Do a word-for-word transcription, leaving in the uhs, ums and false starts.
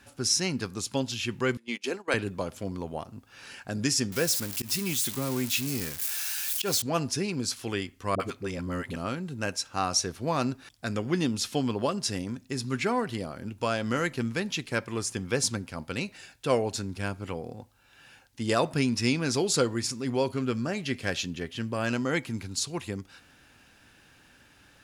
percent of the sponsorship revenue generated by Formula One, and this investment continues to grow each year. Just one team is fully privately American-owned, and that's Haas F one, and the Williams Formula One team is majority-owned by American venture capitalist investment company Dorilton Capital. The Alpine team has also recently welcomed a major cash injection by an American consortium